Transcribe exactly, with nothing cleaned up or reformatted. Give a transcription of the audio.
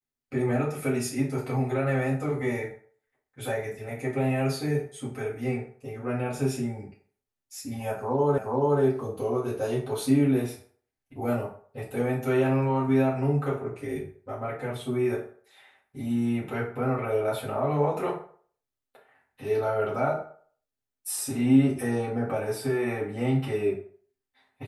Primero te felicito, esto es un gran evento que, o sea, que tiene que planearse súper bien, tiene que planearse sin, sin errores, errores, con todos los detalles posibles. Y bueno, este evento ella no lo va a olvidar nunca porque va a marcar su vida. Y pues bueno, relacionado a lo otro, eh, la verdad, sí, eh, me parece bien que